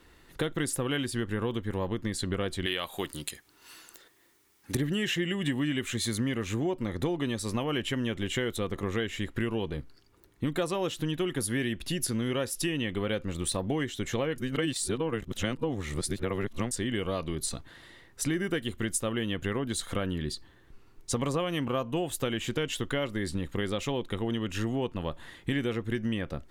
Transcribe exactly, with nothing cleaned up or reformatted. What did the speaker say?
Как представляли себе природу первобытные собиратели и охотники? Древнейшие люди, выделившись из мира животных, долго не осознавали, чем не отличаются от окружающей их природы. Им казалось, что не только звери и птицы, но и растения говорят между собой, что человек или радуется. Следы таких представлений о природе сохранились. С образованием родов стали считать, что каждый из них произошел от какого-нибудь животного или даже предмета.